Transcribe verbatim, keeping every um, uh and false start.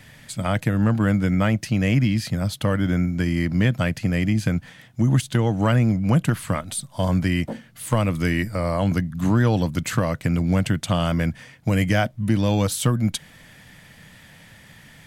So I can remember in the nineteen eighties, you know, I started in the mid nineteen eighties, and we were still running winter fronts on the front of the, uh, on the grill of the truck in the wintertime. And when it got below a certain t-